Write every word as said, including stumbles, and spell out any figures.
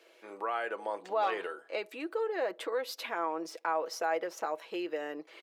and ride a month well, later. If you go to tourist towns outside of South Haven,